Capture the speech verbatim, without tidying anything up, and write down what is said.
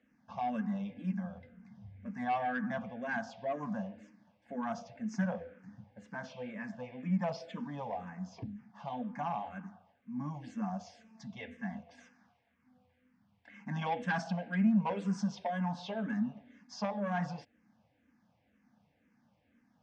holiday either, but they are nevertheless relevant for us to consider, especially as they lead us to realize how God moves us to give thanks. In the Old Testament reading, Moses' final sermon summarizes